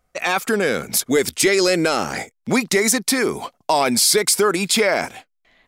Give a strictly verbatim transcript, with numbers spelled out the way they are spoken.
Afternoons with Jaylen Nye. Weekdays at two on six thirty C H E D.